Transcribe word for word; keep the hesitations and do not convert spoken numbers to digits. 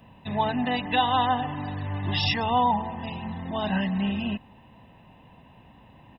One day God will show me what I need.